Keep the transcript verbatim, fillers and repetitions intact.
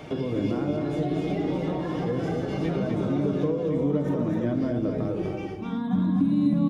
De nada, es todo y dura hasta mañana en la tarde.